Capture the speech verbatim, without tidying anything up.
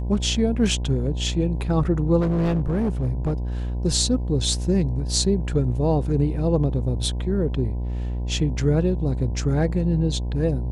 What she understood, she encountered willingly and bravely, but the simplest thing that seemed to involve any element of obscurity, she dreaded like a dragon in his den.